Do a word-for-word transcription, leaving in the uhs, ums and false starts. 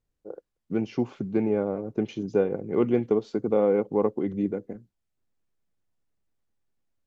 بنشوف الدنيا تمشي ازاي يعني. قول لي انت بس كده، ايه اخبارك وايه جديدك يعني؟